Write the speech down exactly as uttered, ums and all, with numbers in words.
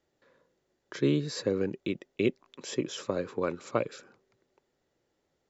three seven eight eight six five one five